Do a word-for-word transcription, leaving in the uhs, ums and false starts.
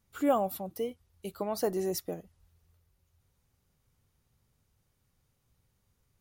plus à enfanter et commence à désespérer.